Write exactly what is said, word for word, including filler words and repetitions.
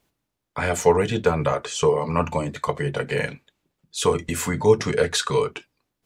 I have already done that, so I'm not going to copy it again. So if we go to Xcode,